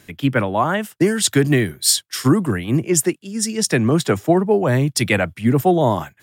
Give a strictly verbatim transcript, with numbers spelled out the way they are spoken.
To keep it alive, there's good news. TruGreen is the easiest and most affordable way to get a beautiful lawn.